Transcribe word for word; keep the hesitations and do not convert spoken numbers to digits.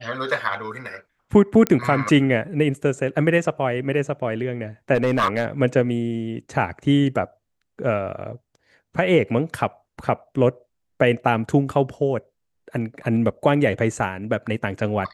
ไม่รู้จะหาดูที่ไหนพูดพูดถึงความจริงอ่ะใน Interstellar ไม่ได้สปอยไม่ได้สปอยเรื่องนะแต่ในหนังอ่ะมันจะมีฉากที่แบบเอ่อพระเอกมั้งขับขับรถไปตามทุ่งข้าวโพดอันอันแบบกว้างใหญ่ไพศาลแบบในต่างจังหวัด